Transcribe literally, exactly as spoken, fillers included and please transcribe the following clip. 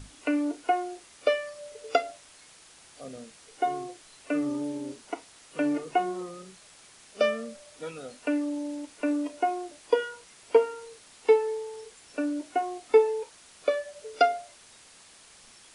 Oh no. No, no.